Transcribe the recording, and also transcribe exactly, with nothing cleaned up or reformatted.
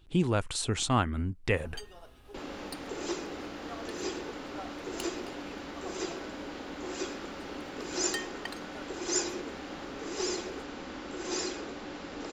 he left Sir Simon dead.